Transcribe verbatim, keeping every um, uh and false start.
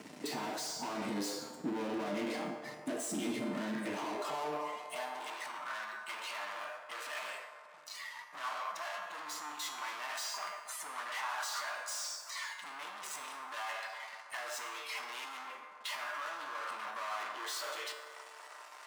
tax on his worldwide income. That's the income earned in Hong Kong and the income earned in Canada, if any. Now, that brings me to my next point, foreign tax credits. You may be thinking that as a Canadian temporarily working abroad, you're subject